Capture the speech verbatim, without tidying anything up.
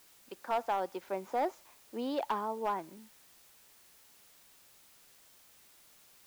Because our differences, we are one.